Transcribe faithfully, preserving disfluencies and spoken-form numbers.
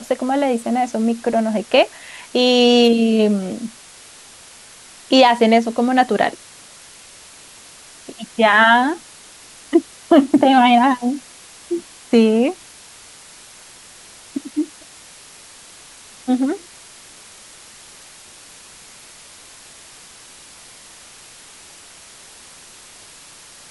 sé cómo le dicen a eso, micro no sé qué, y, y hacen eso como natural. Y ya, te imaginas, sí, ujú,